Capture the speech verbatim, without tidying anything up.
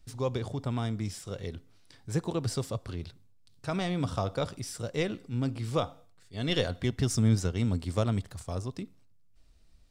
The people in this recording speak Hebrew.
לפגוע באיכות המים בישראל. זה קורה בסוף אפריל. כמה ימים אחר כך, ישראל מגיבה, כפי הנראה, על פי פרסומים זרים, מגיבה למתקפה הזאת.